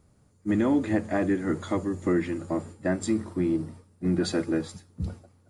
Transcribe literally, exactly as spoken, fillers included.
Minogue had added her cover version of "Dancing Queen" in the setlist.